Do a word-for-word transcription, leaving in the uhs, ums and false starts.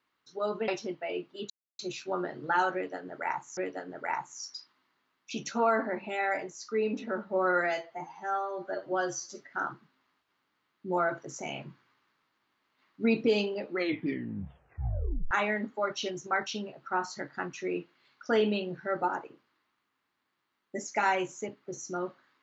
woven by a Geatish woman, louder than the rest, louder than the rest. She tore her hair and screamed her horror at the hell that was to come. More of the same. Reaping, raping, iron fortunes marching across her country, claiming her body. The sky sipped the smoke,